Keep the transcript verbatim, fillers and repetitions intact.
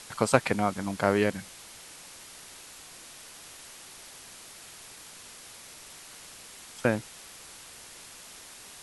Las cosas que no, que nunca vienen. Sí.